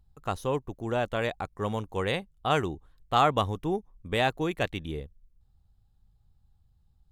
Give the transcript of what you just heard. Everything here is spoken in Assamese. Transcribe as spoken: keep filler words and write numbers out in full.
কাঁচৰ টুকুৰা এটাৰে আক্ৰমণ কৰে আৰু তাৰ বাহুটো বেয়াকৈ কাটি দিয়ে।